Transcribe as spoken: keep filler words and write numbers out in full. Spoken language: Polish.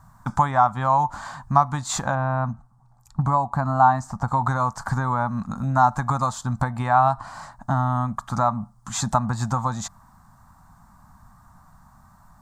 pojawią. Ma być e, Broken Lines, to taką grę odkryłem na tegorocznym P G A, e, która się tam będzie dowodzić